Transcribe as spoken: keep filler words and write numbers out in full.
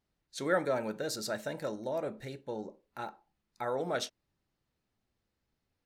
So where I'm going with this is I think a lot of people are, are almost